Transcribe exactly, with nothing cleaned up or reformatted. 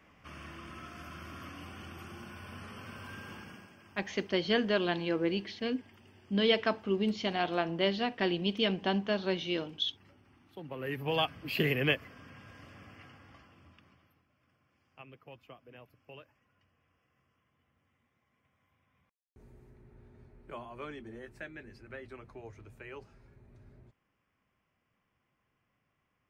Excepte Gelderland i Overijssel, no hi ha cap província neerlandesa que limiti amb tantes regions. Unbelievable, that machine, isn't it? And the quad track being able to pull it. You know, I've only been here ten minutes and I bet he's done a quarter of the field.